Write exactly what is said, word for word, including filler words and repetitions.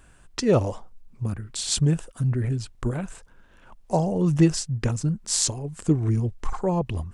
"Still," muttered Smith under his breath, "all this doesn't solve the real problem.